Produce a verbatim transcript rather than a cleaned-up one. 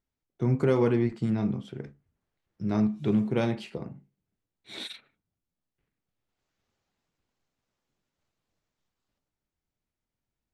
どんくらい割引になるのそれ？なん、どのくらいの期間？